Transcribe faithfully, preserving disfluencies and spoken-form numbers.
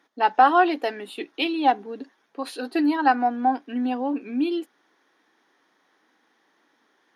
La parole est à Monsieur Élie Aboud, pour soutenir l'amendement numéro mille